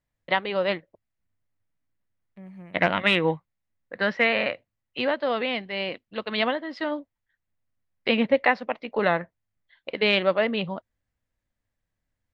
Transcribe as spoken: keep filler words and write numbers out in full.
era amigo de él, Ujú. eran amigos. Entonces, iba todo bien. De, lo que me llama la atención en este caso particular, eh, del papá de mi hijo,